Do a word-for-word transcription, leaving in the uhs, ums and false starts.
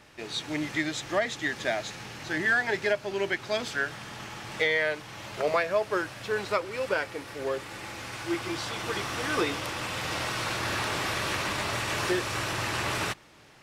is when you do this dry steer test. So here I'm going to get up a little bit closer, and while my helper turns that wheel back and forth, we can see pretty clearly that